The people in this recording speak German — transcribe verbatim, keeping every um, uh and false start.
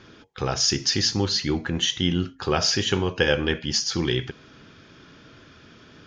Klassizismus, Jugendstil, klassische Moderne bis zu leben.